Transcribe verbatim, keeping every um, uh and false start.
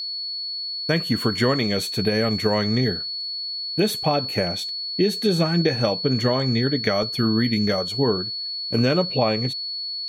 Thank you for joining us today on Drawing Near. This podcast is designed to help in drawing near to God through reading God's Word and then applying it.